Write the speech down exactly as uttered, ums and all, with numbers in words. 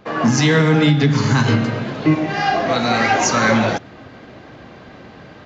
Zero need to clap. But, uh, sorry, I'm